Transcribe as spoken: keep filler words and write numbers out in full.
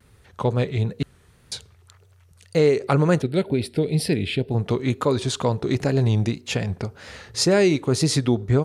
come in e al momento dell'acquisto inserisci appunto il codice sconto Italianindie cento. Se hai qualsiasi dubbio